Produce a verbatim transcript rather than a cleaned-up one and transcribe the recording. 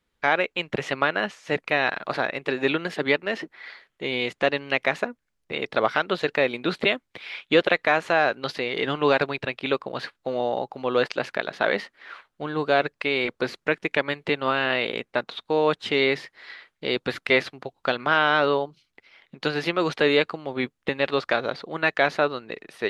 trabajar entre semanas cerca, o sea, entre de lunes a viernes, de estar en una casa eh, trabajando cerca de la industria y otra casa, no sé, en un lugar muy tranquilo como, es- como, como lo es Tlaxcala, ¿sabes? Un lugar que pues prácticamente no hay tantos coches, eh, pues que es un poco calmado. Entonces sí me gustaría como vi- tener dos casas, una casa donde se